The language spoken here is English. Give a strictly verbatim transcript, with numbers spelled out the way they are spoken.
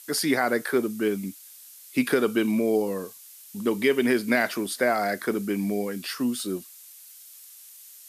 can see how that could have been. He could have been more, you know, given his natural style, it could have been more intrusive